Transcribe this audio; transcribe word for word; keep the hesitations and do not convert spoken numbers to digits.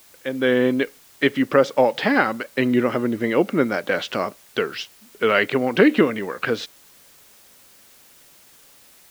And then if you press Alt-Tab and you don't have anything open in that desktop, there's like it won't take you anywhere because